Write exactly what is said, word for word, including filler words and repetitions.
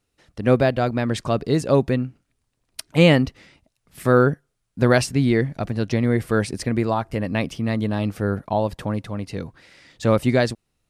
The No Bad Dog Members Club is open, and for the rest of the year, up until January first, it's going to be locked in at nineteen ninety-nine dollars for all of twenty twenty-two. So if you guys